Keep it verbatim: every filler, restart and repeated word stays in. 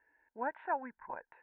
What shall we put?